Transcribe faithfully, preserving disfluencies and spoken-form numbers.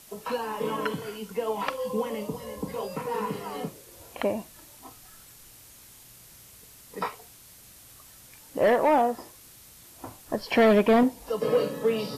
Okay. There it was. Let's try it again.